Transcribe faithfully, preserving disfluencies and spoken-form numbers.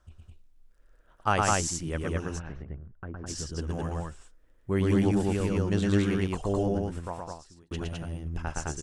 I see everlasting ice of the north, where you will feel misery, cold, and frost, which I am past.